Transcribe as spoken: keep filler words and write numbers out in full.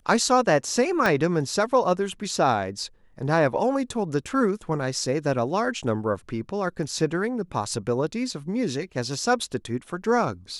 I saw that same item and several others besides, and I have only told the truth when I say that a large number of people are considering the possibilities of music as a substitute for drugs.